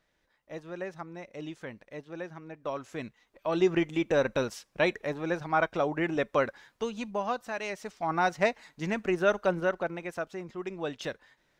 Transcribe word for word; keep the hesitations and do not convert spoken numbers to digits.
As well as हमने elephant, as well as हमने dolphin, olive Ridley turtles, right, as well as हमारा clouded leopard. तो ये बहुत सारे ऐसे फॉनाज है जिन्हें प्रिजर्व कंजर्व करने के हिसाब से, इंक्लूडिंग वल्चर,